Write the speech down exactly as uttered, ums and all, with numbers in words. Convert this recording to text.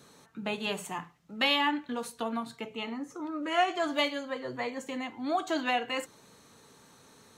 belleza. Vean los tonos que tienen, son bellos, bellos, bellos, bellos. Tiene muchos verdes.